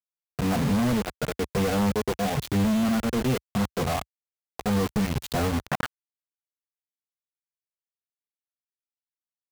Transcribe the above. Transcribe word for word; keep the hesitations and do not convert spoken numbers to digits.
今までだったら絶対やらないことも自然な流れでこの人が今後船にしちゃうのか。